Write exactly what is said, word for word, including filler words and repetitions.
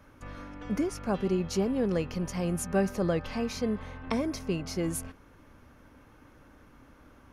This property genuinely contains both the location and features